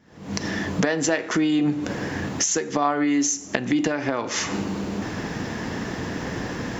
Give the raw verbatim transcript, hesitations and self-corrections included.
Benzac Cream, Sigvaris, and Vitahealth.